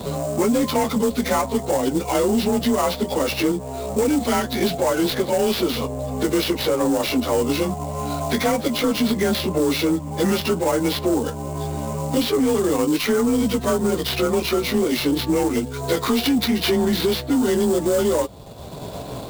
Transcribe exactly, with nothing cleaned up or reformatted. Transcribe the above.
When they talk about the Catholic Biden, I always want to ask the question, what in fact is Biden's Catholicism? The bishop said on Russian television. The Catholic Church is against abortion, and Mister Biden is for it. Bishop Hilarion, the chairman of the Department of External Church Relations, noted that Christian teaching resists the reigning liberal ideology.